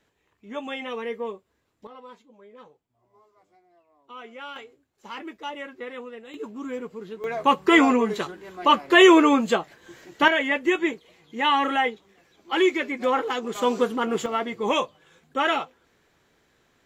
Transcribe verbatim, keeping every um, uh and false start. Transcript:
यो महिना भनेको मलमासको महिना हो। यहाँ धार्मिक कार्यहरू धेरै हुँदैन, यो गुरुहरू फुर्सद पक्कै हुनुहुन्छ, पक्कै हुनुहुन्छ। तर यद्यपि यहाँहरूलाई अलिकति डर लाग्नु, सङ्कोच मान्नु स्वाभाविक हो। तर